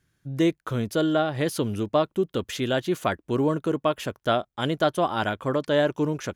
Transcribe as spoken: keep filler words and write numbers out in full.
देख खंय चल्ला हें समजुपाक तूं तपशीलाची फाटपुरवण करपाक शकता आनी ताचो आराखडो तयार करूंक शकता.